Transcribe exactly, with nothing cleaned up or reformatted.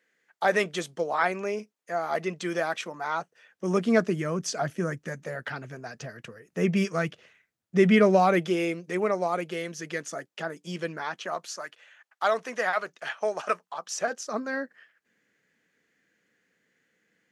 I think just blindly, uh, I didn't do the actual math, but looking at the Yotes, I feel like that they're kind of in that territory. They beat like they beat a lot of game. They win a lot of games against like kind of even matchups. Like I don't think they have a, a whole lot of upsets on there.